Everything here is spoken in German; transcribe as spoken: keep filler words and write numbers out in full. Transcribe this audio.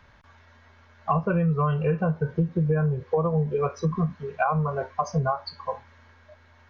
Außerdem sollen Eltern verpflichtet werden, den Forderungen ihrer zukünftigen Erben an der Kasse nachzukommen.